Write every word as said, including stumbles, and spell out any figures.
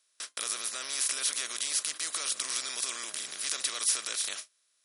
Razem z nami jest Leszek Jagodziński, piłkarz drużyny Motor Lublin. Witam Cię bardzo serdecznie.